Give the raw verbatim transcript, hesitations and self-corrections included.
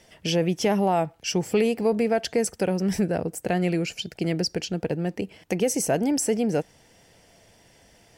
že vyťahla šuflík v obývačke, z ktorého sme teda odstránili už všetky nebezpečné predmety. Tak ja si sadnem, sedím za